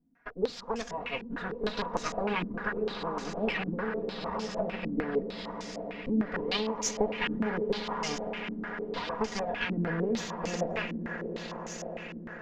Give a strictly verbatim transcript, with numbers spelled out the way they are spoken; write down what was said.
بص أقول لك على حاجة.